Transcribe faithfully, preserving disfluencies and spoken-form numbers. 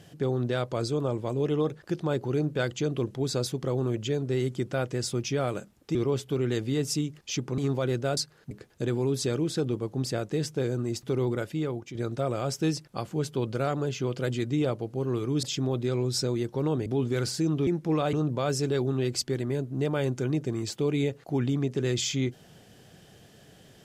pe un diapazon al valorilor, cât mai curând pe accentul pus asupra unui gen de echitate socială. Rosturile vieții și pun invalidați. Revoluția rusă, după cum se atestă în istoriografia occidentală astăzi, a fost o dramă și o tragedie a poporului rus și modelul său economic, bulversându-i timpul în bazele unui experiment nemai întâlnit în istorie, cu limitele și